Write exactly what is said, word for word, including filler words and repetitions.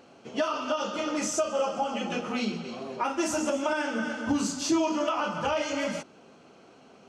Ya Allah, give me sabr upon your decree. And this is the man whose children are dying in